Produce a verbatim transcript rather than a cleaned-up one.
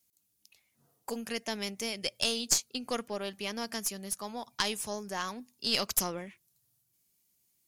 Concretamente, The Edge incorporó el piano a canciones como I Fall Down y October.